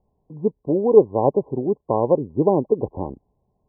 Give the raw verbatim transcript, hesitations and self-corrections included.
زِ پوٗرٕ راتس روٗد پاور یِوان تہٕ گژھان